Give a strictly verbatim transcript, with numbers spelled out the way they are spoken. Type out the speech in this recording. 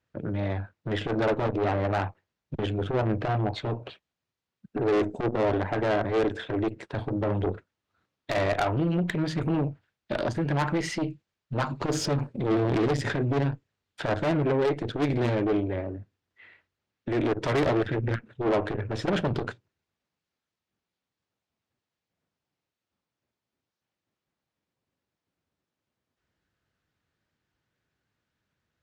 م- مش للدرجة دي يعني أنا مش بطولة من تمن ماتشات زي الكوبا ولا حاجة هي اللي تخليك تاخد بالون دور. آه، أو ممكن مثلا يكونوا أصل أنت معاك ميسي، معاك قصة اللي ميسي خد بيها، ففاهم اللي هو إيه تتويج لل- لل- للطريقة اللي خد بيها البطولة وكده، بس ده مش منطقي.